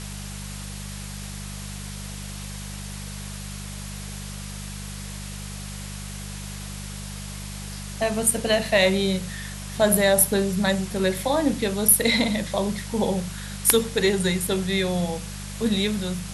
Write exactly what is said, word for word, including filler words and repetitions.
É, você prefere fazer as coisas mais no telefone, porque você falou que ficou surpresa aí sobre o, o livro.